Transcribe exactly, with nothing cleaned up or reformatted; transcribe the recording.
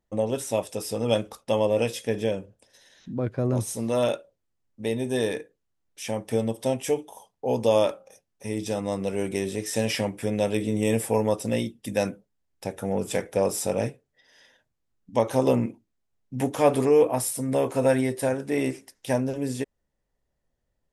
alırsa hafta sonu ben kutlamalara çıkacağım. Bakalım. Aslında beni de şampiyonluktan çok o da heyecanlandırıyor. Gelecek sene Şampiyonlar Ligi'nin yeni formatına ilk giden takım olacak Galatasaray. Bakalım, bu kadro aslında o kadar yeterli değil. Kendimizce